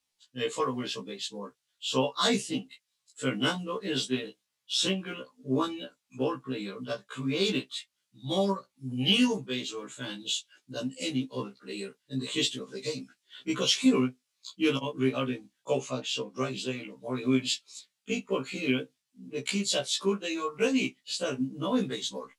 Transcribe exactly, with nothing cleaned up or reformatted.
uh, for Wilson Baseball. So I think Fernando is the single one ball player that created more new baseball fans than any other player in the history of the game. Because here, you know, regarding Koufax or Drysdale or Maury Wills, people here, the kids at school, they already start knowing baseball.